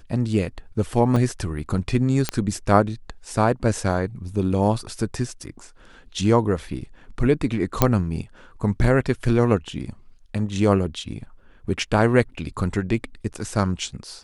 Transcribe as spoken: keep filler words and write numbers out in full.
And yet, the formal history continues to be studied side by side with the laws of statistics, geography, political economy, comparative philology, and geology, which directly contradict its assumptions.